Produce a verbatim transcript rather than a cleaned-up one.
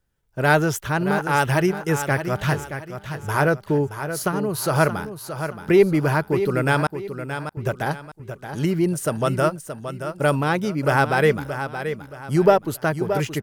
राजस्थानमा आधारित यसका कथाले भारतको सानो सहरमा प्रेम विवाहको तुलनामा दता लिभ इन सम्बन्ध र मागी विवाह बारेमा युवा पुस्ताको दृष्टिकोण